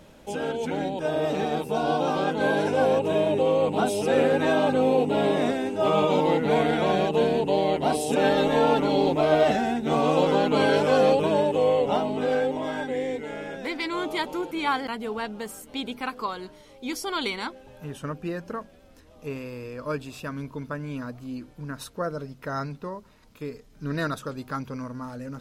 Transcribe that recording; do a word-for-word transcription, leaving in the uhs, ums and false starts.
Benvenuti a tutti al radio web Speedy Caracol. Io sono Lena. Io sono Pietro e oggi siamo in compagnia di una squadra di canto che non è una squadra di canto normale, è una